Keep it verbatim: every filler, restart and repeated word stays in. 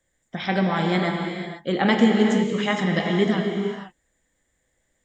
في حاجة معينة؟ الأماكن اللي أنت بتروحيها فأنا بقلدها.